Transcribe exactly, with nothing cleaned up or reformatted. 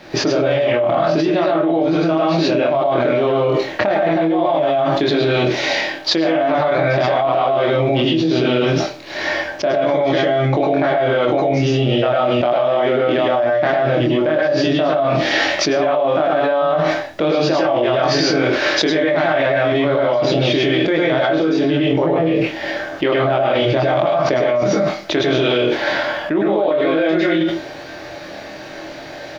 什么也没有啊。实际上，如果不是当事人的话，可能就看一看就忘了呀。就是虽然他可能想要达到一个目的，就是在朋友圈公开的攻击你，让你达到一个比较难堪的地步，但实际上，只要大家都是像我一样，就是随便看一看，并不会往心里去，对你来说其实并不会有很大的影响吧。这样子，就是如果有的人就